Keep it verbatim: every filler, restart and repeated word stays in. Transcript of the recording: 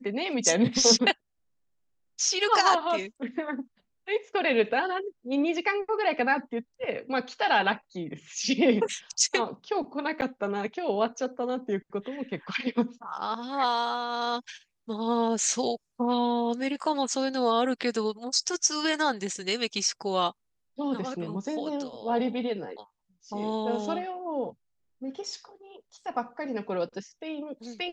ってねみたいな。知るかっていう。いつ来れるって、あ、にじかんごぐらいかなって言って、まあ来たらラッキーですし、あ、今日来なかったな、今日終わっちゃったなっていうことも結構あります。ああ、まあ、そうか。アメリカもそういうのはあるけど、もう一つ上なんですね、メキシコは。そうですね、なるもう全ほ然割りど。切れないし、だからそあれをメキシコに来たばっかりの頃、私スペイン、うスん、ペイ